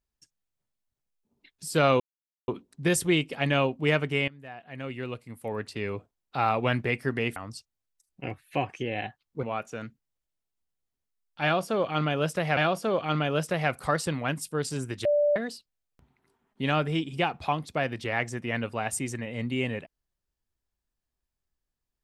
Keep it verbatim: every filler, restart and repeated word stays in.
So this week, I know we have a game that I know you're looking forward to uh, when Baker Mayfield. Oh, fuck yeah. With Watson. I also on my list I have I also on my list I have Carson Wentz versus the Jaguars. You know, he, he got punked by the Jags at the end of last season at Indy, and it